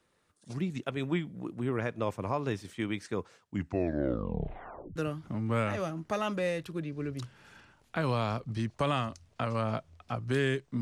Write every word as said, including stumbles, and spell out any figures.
really, I mean, we we were heading off on holidays a few weeks ago. We bought. Aywa, palan be chukudi bolobi. Aywa, bi palan aywa abe